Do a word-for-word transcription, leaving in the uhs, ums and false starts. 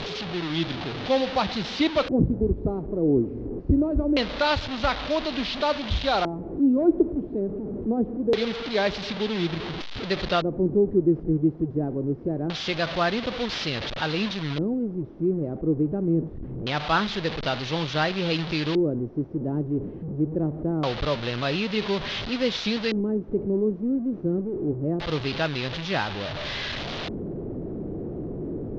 seguro hídrico, como participa com o seguro safra hoje. Se nós aumentássemos a conta do estado do Ceará em oito por cento, nós poderíamos criar esse seguro hídrico. O deputado apontou que o desperdício de água no Ceará chega a quarenta por cento, além de não existir reaproveitamento. Em minha parte, o deputado João Jaime reiterou a necessidade de tratar o problema hídrico, investindo em mais tecnologia e visando o reaproveitamento de água.